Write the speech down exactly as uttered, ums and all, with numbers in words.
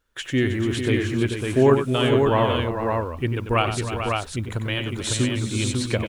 He was stationed at Fort Niobrara in Nebraska in command of the Sioux Indian Scouts.